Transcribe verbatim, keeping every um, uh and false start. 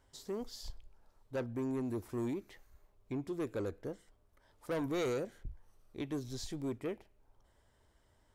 things that bring in the fluid into the collector, from where it is distributed